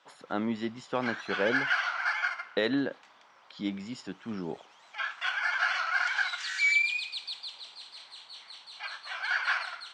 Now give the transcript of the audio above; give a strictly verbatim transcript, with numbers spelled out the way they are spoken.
Un musée d'histoire naturelle, l', qui existe toujours.